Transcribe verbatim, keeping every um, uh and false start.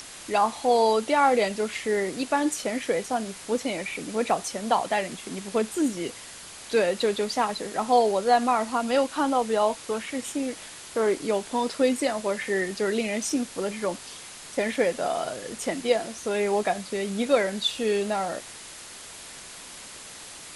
然后第二点就是，一般潜水像你浮潜也是，你会找潜导带着你去，你不会自己，对，就就下去。然后我在马耳他没有看到比较合适性，就是有朋友推荐或者是就是令人信服的这种潜水的潜店，所以我感觉一个人去那儿。